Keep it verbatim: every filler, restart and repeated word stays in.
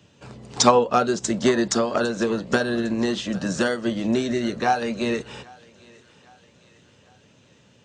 Told others to get it, told others it was better than this, you deserve it, you need it, you gotta get it.